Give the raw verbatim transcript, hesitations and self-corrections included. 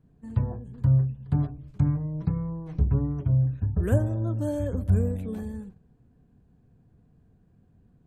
Lullaby of Birdland.